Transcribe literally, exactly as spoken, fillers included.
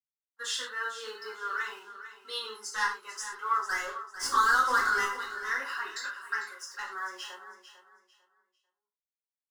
The Chevalier de Lorraine, leaning his back against the doorway, smiled like a man in the very height of the frankest admiration.